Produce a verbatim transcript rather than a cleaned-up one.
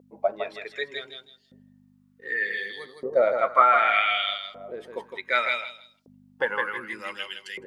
compañías que tengan. Eh, bueno, cada etapa es complicada, pero indudablemente